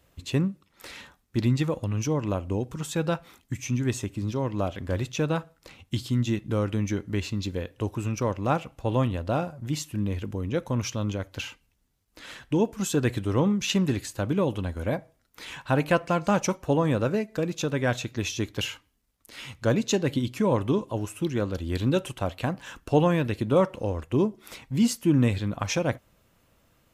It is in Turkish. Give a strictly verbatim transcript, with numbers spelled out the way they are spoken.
için birinci ve onuncu ordular Doğu Prusya'da, üçüncü ve sekizinci ordular Galicia'da, ikinci, dördüncü, beşinci ve dokuzuncu ordular Polonya'da Vistül Nehri boyunca konuşlanacaktır. Doğu Prusya'daki durum şimdilik stabil olduğuna göre harekatlar daha çok Polonya'da ve Galicia'da gerçekleşecektir. Galicia'daki iki ordu Avusturyalıları yerinde tutarken Polonya'daki dört ordu Vistül Nehri'ni aşarak